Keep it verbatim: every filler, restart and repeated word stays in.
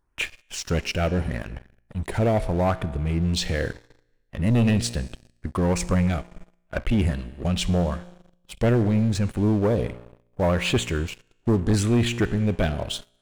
stretched out her hand and cut off a lock of the maiden's hair, and in an instant the girl sprang up, a peahen once more, spread her wings and flew away, while her sisters, who were busily stripping the boughs,